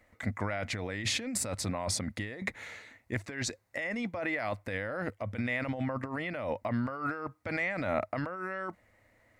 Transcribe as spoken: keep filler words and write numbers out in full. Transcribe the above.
congratulations. That's an awesome gig. If there's anybody out there, a Bananimal Murderino, a Murder Banana, a Murder